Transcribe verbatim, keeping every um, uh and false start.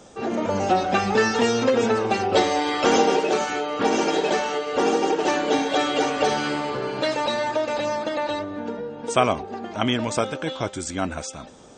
سلام، امیر مصدق کاتوزیان هستم.